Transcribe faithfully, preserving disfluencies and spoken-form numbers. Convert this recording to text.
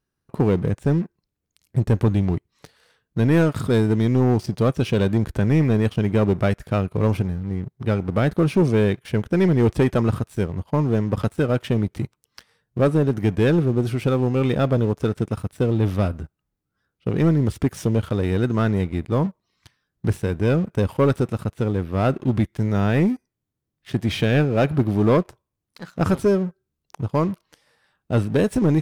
קורה בעצם, ניתן פה דימוי. נניח, דמיינו סיטואציה של ילדים קטנים, נניח שאני גר בבית קרקע, או לא משנה, אני גר בבית כלשהו, וכשהם קטנים אני יוצא איתם לחצר, נכון? והם בחצר רק כשהם איתי. ואז הילד גדל, ובאיזשהו שלב הוא אומר לי, אבא, אני רוצה לצאת לחצר לבד. עכשיו, אם אני מספיק סומך על הילד, מה אני אגיד לו? בסדר, אתה יכול לצאת לחצר לבד, ובתנאי שתישאר רק בגבולות החצר, נכון? אז בעצם אני